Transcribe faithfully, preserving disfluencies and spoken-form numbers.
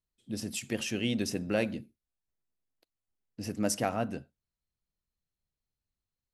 de cette supercherie, de cette blague, de cette mascarade.